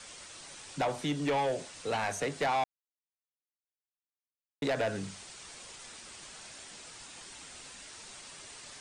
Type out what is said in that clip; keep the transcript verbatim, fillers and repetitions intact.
Đậu phim vô là sẽ cho gia đình